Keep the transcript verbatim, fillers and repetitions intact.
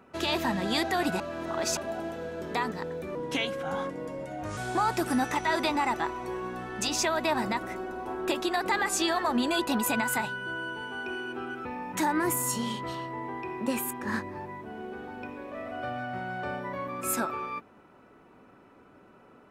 ケイファの言う通りでよし。だがケイファ、猛徳の片腕ならば自傷ではなく敵の魂をも見抜いてみせなさい。魂ですか。そう。